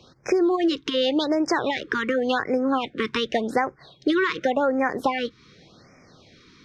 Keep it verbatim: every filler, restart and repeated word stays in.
Khi mua nhiệt kế, mẹ nên chọn loại có đầu nhọn linh hoạt và tay cầm rộng, những loại có đầu nhọn dài.